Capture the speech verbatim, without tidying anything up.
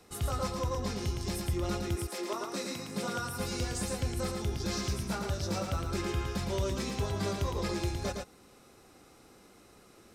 Староковники співати, співати, зараз смієшся і задужиш, і станеш гадати. Ой, віконька коло